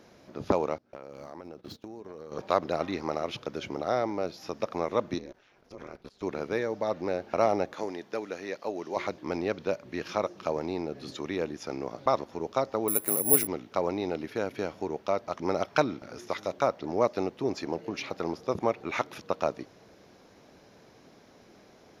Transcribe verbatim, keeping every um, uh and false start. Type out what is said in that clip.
الثورة عملنا دستور تعبنا عليه ما نعرفش قداش من عام، صدقنا الربي الدستور هذايا، وبعد ما رانا كون الدولة هي أول واحد من يبدأ بخرق قوانين الدستورية اللي سنوها. بعض الخروقات ولكن مجمل القوانين اللي فيها فيها خروقات من أقل استحقاقات المواطن التونسي، ما نقولش حتى المستثمر، الحق في التقاضي.